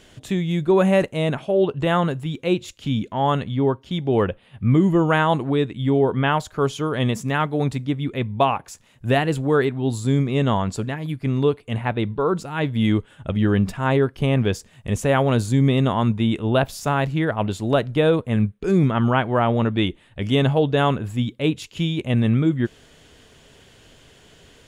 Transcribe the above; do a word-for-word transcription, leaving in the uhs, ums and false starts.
To you go ahead and hold down the H key on your keyboard. Move around with your mouse cursor, and it's now going to give you a box. That is where it will zoom in on. So now you can look and have a bird's eye view of your entire canvas. And say I want to zoom in on the left side here, I'll just let go, and boom, I'm right where I want to be. Again, hold down the H key and then move your